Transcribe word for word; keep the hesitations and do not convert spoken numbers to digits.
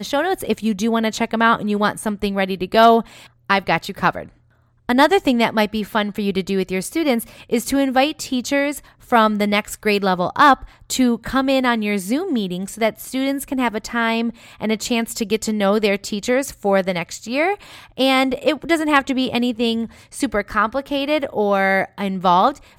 the show notes if you do want to check them out and you want something ready to go. I've got you covered. Another thing that might be fun for you to do with your students is to invite teachers from the next grade level up to come in on your Zoom meeting so that students can have a time and a chance to get to know their teachers for the next year. And it doesn't have to be anything super complicated or involved.